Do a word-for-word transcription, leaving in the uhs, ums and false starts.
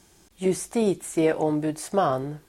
Justitieombudsman.